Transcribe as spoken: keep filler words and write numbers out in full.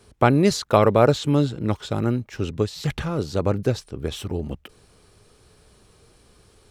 پننِس کارٕبارس منٛز نۄقصانن چھُس بہٕ سٮ۪ٹھاہ زبردست ویسرومُت۔